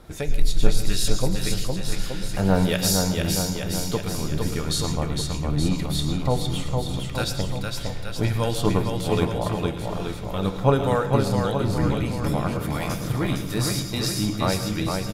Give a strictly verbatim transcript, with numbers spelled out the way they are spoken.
I think it's just this conflict, and then yes, and then yes, yes, topical video with somebody, somebody need of some help, help, testing, testing. We have also the polybar, and the polybar is really part of I three. This is the I three.